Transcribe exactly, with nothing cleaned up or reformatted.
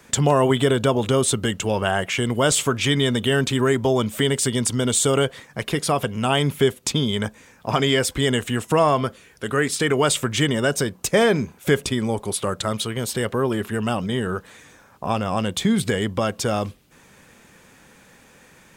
Tomorrow we get a double dose of Big twelve action. West Virginia in the Guaranteed Rate Bowl in Phoenix against Minnesota. That kicks off at nine fifteen on E S P N. If you're from the great state of West Virginia, that's a ten fifteen local start time, so you're going to stay up early if you're a Mountaineer on a, on a Tuesday. But uh,